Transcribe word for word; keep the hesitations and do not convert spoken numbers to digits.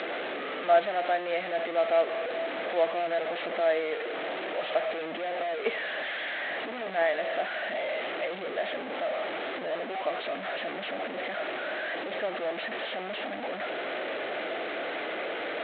naisena tai miehenä tilata ruokaa verkossa tai ostaa kenkiä tai näin, että ei, ei hiljaisen, mutta ne niin kaksi on semmoisia, mitkä, mitkä on tuonut sitten semmoista niin kuin